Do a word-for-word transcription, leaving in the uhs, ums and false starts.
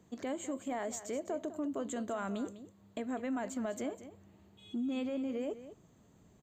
এটা শুকিয়ে আসছে ততক্ষণ পর্যন্ত আমি এভাবে মাঝে মাঝে নেড়ে নেড়ে